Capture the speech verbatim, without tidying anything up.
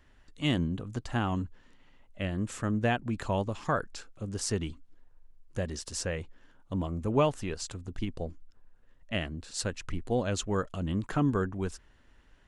end of the town, and from that we call the heart of the city, that is to say, among the wealthiest of the people, and such people as were unencumbered with